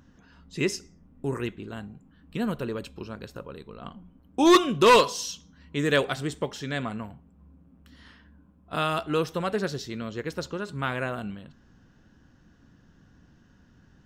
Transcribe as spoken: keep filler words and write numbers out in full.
O sigui, és horripilant. Quina nota li vaig posar a aquesta pel·lícula? Un dos! I direu, has vist poc cinema? No. Uh, los tomates asesinos i aquestes coses m'agraden més.